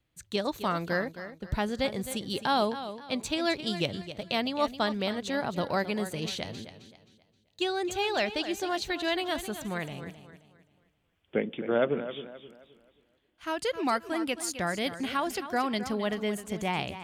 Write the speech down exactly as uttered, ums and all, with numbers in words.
Gil Fonger, the president and C E O, and Taylor Egan, the annual fund manager of the organization. Gil and Taylor, thank you so much for joining us this morning. Thank you for having us. How did Markland get started, and how has it grown into what it is today?